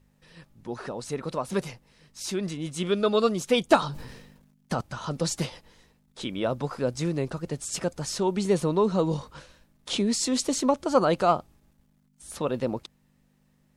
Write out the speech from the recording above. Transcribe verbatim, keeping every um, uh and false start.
僕が教えることは全て瞬時に自分のものにしていった。たった半年で君は僕がじゅうねんかけて培ったショービジネスのノウハウを吸収してしまったじゃないか。それでも